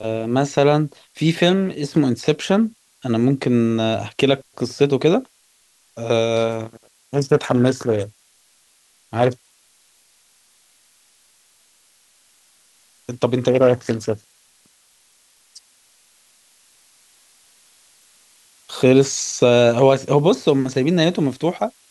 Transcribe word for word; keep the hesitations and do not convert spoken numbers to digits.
آه، مثلا في فيلم اسمه انسبشن. انا ممكن آه، احكي لك قصته كده. أه عايز تتحمس له يعني. عارف. طب انت ايه رايك في انسبشن؟ خلص. آه، هو هو بص، هم سايبين نهايته مفتوحه.